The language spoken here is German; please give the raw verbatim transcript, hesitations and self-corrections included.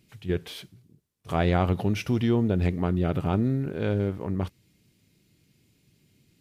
studiert drei Jahre Grundstudium, dann hängt man ein Jahr dran äh, und macht